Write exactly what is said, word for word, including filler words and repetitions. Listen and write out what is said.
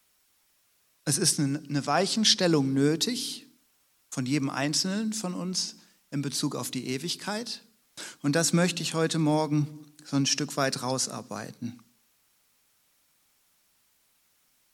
Es ist eine Weichenstellung nötig von jedem Einzelnen von uns in Bezug auf die Ewigkeit. Und das möchte ich heute Morgen so ein Stück weit rausarbeiten.